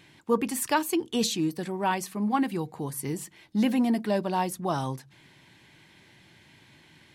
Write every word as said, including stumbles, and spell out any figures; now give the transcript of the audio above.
We'll be discussing issues that arise from one of your courses, Living in a Globalised World.